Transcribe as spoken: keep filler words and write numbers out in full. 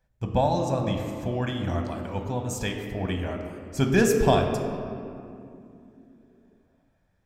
The ball is on the forty-yard line, Oklahoma State forty-yard line. So this punt